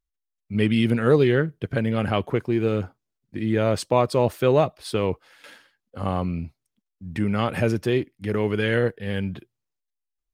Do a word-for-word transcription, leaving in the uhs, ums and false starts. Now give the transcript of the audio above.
maybe even earlier, depending on how quickly the the uh, spots all fill up. So um, do not hesitate. Get over there and